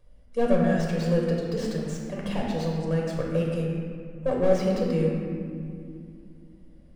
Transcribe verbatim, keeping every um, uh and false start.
The other masters lived at a distance, and Catch's old legs were aching. What was he to do?